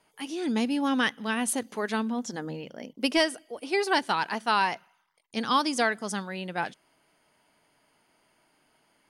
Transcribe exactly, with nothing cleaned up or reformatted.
Again, maybe why my why I said poor John Bolton immediately. Because here's what I thought. I thought in all these articles I'm reading about,